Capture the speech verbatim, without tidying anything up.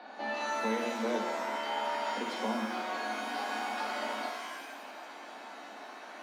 Laying in bed. It's fun.